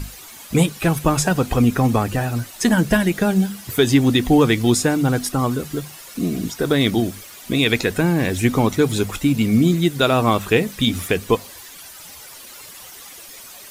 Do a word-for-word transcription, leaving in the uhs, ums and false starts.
Mais quand vous pensez à votre premier compte bancaire, tu sais, dans le temps à l'école, là, vous faisiez vos dépôts avec vos scènes dans la petite enveloppe, là. Hum, c'était bien beau. Mais avec le temps, ce vieux compte-là vous a coûté des milliers de dollars en frais, puis vous faites pas.